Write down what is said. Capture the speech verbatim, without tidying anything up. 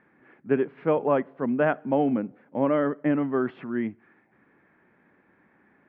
that it felt like from that moment on our anniversary,